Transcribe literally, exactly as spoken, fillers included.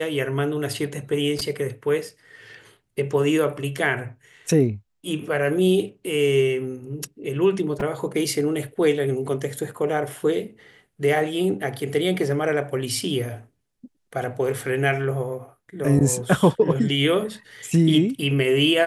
y armando una cierta experiencia que después he podido aplicar. Sí, Y para mí, eh, el último trabajo que hice en una escuela, en un contexto escolar, fue de alguien a quien tenían que llamar a la policía para poder frenar los, en s- los, los líos y, sí, y medía